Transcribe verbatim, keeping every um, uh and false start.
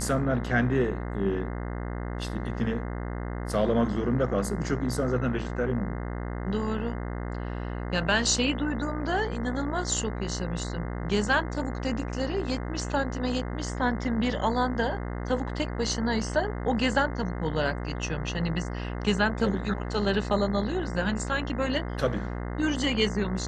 insanlar kendi e, işte etini sağlamak zorunda kalsa birçok insan zaten vejetaryen olur. Doğru. Ya ben şeyi duyduğumda inanılmaz şok yaşamıştım. Gezen tavuk dedikleri yetmiş santime yetmiş santim bir alanda tavuk tek başınaysa o gezen tavuk olarak geçiyormuş. Hani biz gezen tavuk Tabii. yumurtaları falan alıyoruz ya, hani sanki böyle Tabii. yürüce geziyormuş